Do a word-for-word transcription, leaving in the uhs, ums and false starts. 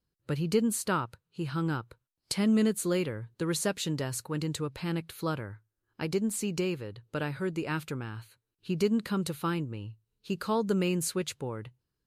But he didn't stop, he hung up. Ten minutes later, the reception desk went into a panicked flutter. I didn't see David, but I heard the aftermath. He didn't come to find me. He called the main switchboard.